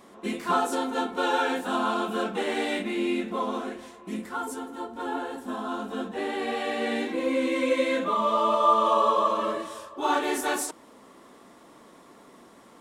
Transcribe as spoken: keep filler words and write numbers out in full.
Because of the birth of the baby boy, because of the birth of the baby boy. What is that?